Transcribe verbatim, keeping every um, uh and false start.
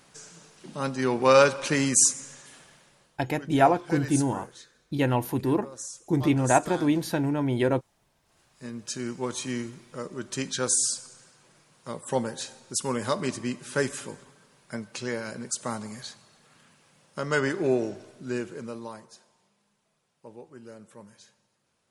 under your word, please. Aquest diàleg continua i en el futur continuarà traduint-se en una millora into what you uh, would teach us uh, from it this morning. Help me to be faithful and clear in expanding it. And may we all live in the light of what we learn from it.